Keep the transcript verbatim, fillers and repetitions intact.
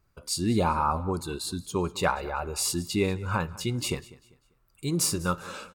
植牙或者是做假牙的时间和金钱。因此呢，